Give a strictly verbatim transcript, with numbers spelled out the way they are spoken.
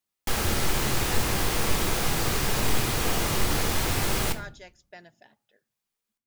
Project's benefactor.